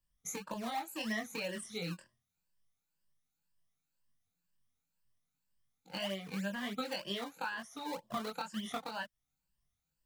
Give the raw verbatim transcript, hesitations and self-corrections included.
Se como é assim, né? Se é desse jeito. É, exatamente. Pois é, eu faço, quando eu faço de chocolate,